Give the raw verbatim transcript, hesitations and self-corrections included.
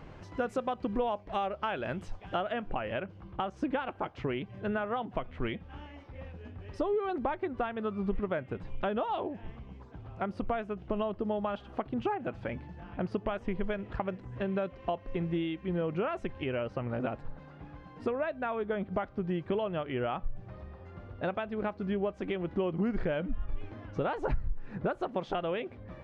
that's about to blow up our island, our empire, our cigar factory, and our rum factory. So we went back in time in order to prevent it. I know! I'm surprised that Monotimo managed to fucking drive that thing. I'm surprised he haven't, haven't ended up in the, you know, Jurassic era or something like that. So right now we're going back to the colonial era. And apparently we have to deal once again with Lord Wilhelm. So that's a, that's a foreshadowing.